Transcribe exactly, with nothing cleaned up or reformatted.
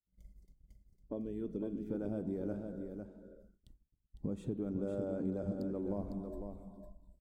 ومن يضلل فلا هادي له، وأشهد أن لا إله إلا الله